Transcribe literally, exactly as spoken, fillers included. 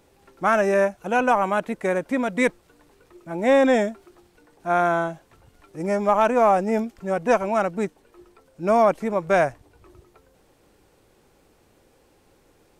mana ye ala la ma ti kere ti madit ngene a nge magario nim nyo de ka ngwana bit no ti mabe